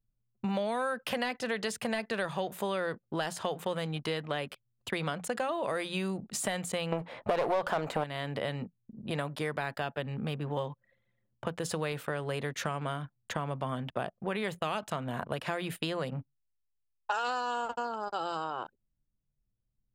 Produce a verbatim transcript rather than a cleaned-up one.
more connected or disconnected or hopeful or less hopeful than you did like three months ago? Or are you sensing that it will come to an end and, you know, gear back up and maybe we'll put this away for a later trauma, trauma bond? But what are your thoughts on that? Like, how are you feeling? Uh,